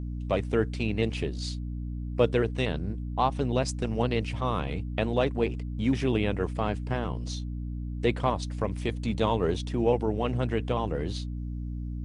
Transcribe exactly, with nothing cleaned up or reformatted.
by thirteen inches. But they're thin, often less than one inch high, and lightweight, usually under five pounds. They cost from fifty dollars to over one hundred dollars.